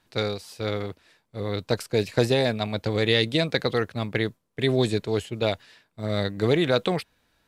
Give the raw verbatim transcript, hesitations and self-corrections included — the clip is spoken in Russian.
с, так сказать, хозяином этого реагента, который к нам при, привозит его сюда, говорили о том, что